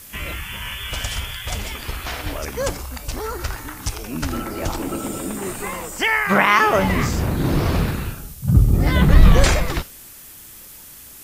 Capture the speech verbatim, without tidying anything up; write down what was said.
Browns.